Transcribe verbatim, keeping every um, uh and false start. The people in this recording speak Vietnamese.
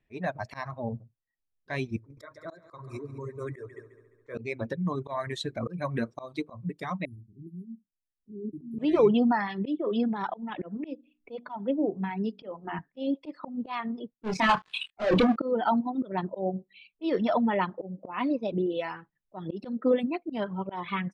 Nghĩ là bà tha hồ, cây gì cũng chó chết, con gì cũng nuôi nuôi được, rồi nghe bà tính nuôi voi nuôi sư tử thì không được thôi, chứ còn cái chó mèo Ví dụ như mà ví dụ như mà ông nói đúng đi, thế còn cái vụ mà như kiểu mà cái cái không gian thì thì sao? Ở chung cư là ông không được làm ồn. Ví dụ như ông mà làm ồn quá thì sẽ bị à, quản lý chung cư lên nhắc nhở hoặc là hàng